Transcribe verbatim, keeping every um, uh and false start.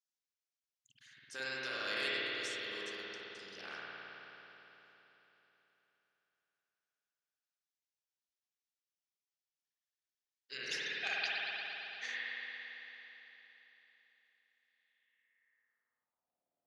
真的，因为你们的水位真的很低啊。嗯。